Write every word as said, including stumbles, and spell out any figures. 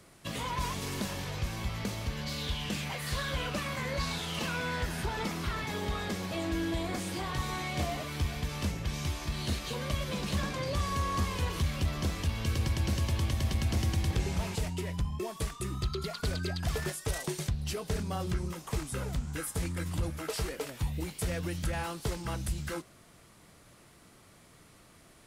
Jump in my Luna Cruiser, let's take a global trip. We tear it down from Montego